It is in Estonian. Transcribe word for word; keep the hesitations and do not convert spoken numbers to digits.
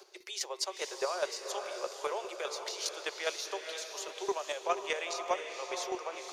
piisavalt sagedad ja ajaliselt sobivad, kui rongi peal saaks istuda peal stokis, kus on turvaline pargi ja reisipark või suur valik